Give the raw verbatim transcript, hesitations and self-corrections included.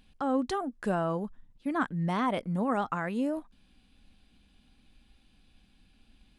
Oh, don't go. You're not mad at Nora, are you?